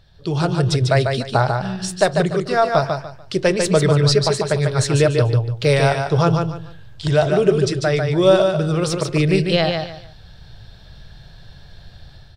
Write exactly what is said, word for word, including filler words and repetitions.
Tuhan mencintai kita, step berikutnya apa? Kita ini sebagai manusia pasti pengen ngasih lihat dong. Kayak Tuhan, gila lu udah mencintai gue bener-bener seperti ini.